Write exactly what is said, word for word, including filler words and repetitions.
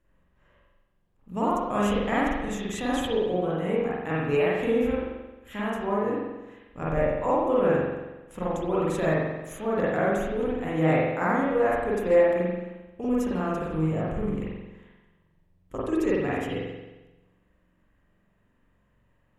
Wat als je echt een succesvol ondernemer en werkgever gaat worden, waarbij anderen verantwoordelijk zijn voor de uitvoering en jij aan je bedrijf kunt werken om het te laten groeien en bloeien? Wat doet dit met je?